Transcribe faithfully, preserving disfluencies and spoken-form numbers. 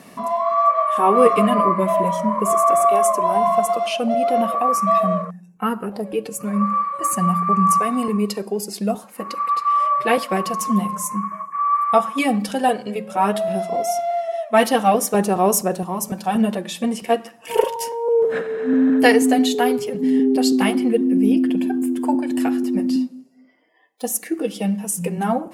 Raue Innenoberflächen, bis es das erste Mal fast doch schon wieder nach außen kann. Aber da geht es nur ein bisschen nach oben, zwei Millimeter großes Loch verdeckt. Gleich weiter zum nächsten. Auch hier im trillernden Vibrato heraus. Weiter raus, weiter raus, weiter raus mit dreihunderter Geschwindigkeit. Da ist ein Steinchen. Das Steinchen wird bewegt und hüpft, kugelt, kracht mit. Das Kügelchen passt genau